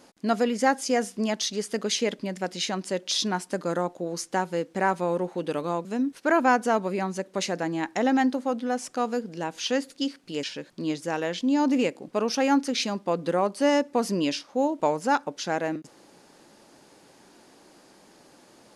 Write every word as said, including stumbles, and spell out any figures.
Nowelizacja z dnia trzydziestego sierpnia dwa tysiące trzynastego roku ustawy Prawo o ruchu drogowym wprowadza obowiązek posiadania elementów odblaskowych dla wszystkich pieszych, niezależnie od wieku, poruszających się po drodze po zmierzchu poza obszarem